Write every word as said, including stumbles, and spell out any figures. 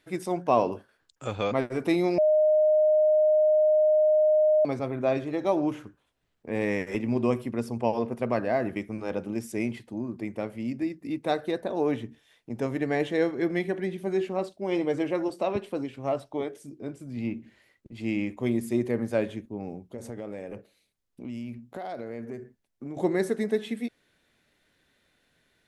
aqui de São Paulo. Aham. Mas eu tenho um. Mas na verdade ele é gaúcho. É, ele mudou aqui para São Paulo para trabalhar, ele veio quando era adolescente, e tudo, tentar a vida e, e tá aqui até hoje. Então, vira e mexe, eu, eu meio que aprendi a fazer churrasco com ele, mas eu já gostava de fazer churrasco antes, antes de, de conhecer e ter amizade com, com essa galera. E, cara, é- é- no começo é tentativa e